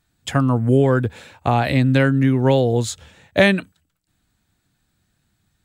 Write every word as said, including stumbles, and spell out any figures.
Turner Ward uh, in their new roles. And